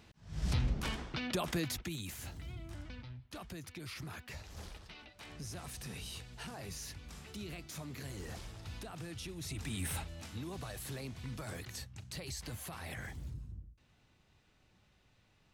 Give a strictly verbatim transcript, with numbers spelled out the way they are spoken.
Doppelt Beef. Doppelt Geschmack. Saftig, heiß, direkt vom Grill. Double Juicy Beef. Nur bei Flamed and Burked. Taste the fire.